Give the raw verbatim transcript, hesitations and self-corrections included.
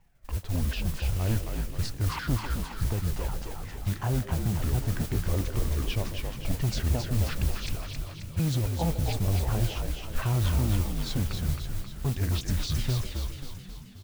Platonischen Schall des Geschichtsspendet, die allgegenwärtige Gewaltbereitschaft mit den Sklavenstützler. Dieser Ordensmann heißt Kasu Züz und er ist sich sicher,